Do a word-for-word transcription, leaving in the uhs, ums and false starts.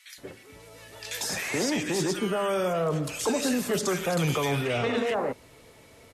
Sí, sí, this is our. Um, ¿Cómo se dice first time en Colombia? Primera vez.